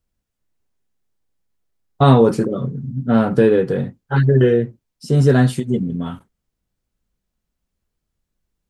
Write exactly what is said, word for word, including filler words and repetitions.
啊，我知道，嗯，对对对，他是新西兰取景的嘛。